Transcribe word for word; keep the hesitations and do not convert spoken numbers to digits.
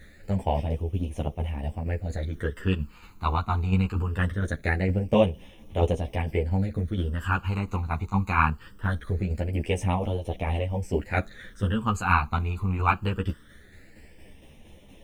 ต้องขออภัยครูผู้หญิงสำหรับปัญหาและความไม่พอใจที่เกิดขึ้นแต่ว่าตอนนี้ในกระบวนการที่เราจัดการได้เบื้องต้นเราจะจัดการเปลี่ยนห้องให้คุณผู้หญิงนะครับให้ได้ตรงตามที่ต้องการถ้าคุณผู้หญิงตอนนี้อยู่เกสต์เฮาส์เราจะจัดการให้ได้ห้องสูตรครับส่วนเรื่องความสะอาดตอนนี้คุณวิวัฒน์ได้ไป